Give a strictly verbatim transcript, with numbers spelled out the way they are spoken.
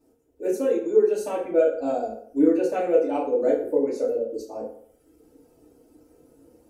It's funny, we were just talking about uh, we were just talking about the opera right before we started up this pod.